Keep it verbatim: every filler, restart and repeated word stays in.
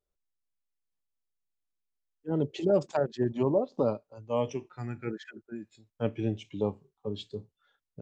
Yani pilav tercih ediyorlar da, eee, daha çok kana karışırdığı için. Ha, pirinç pilav karıştı.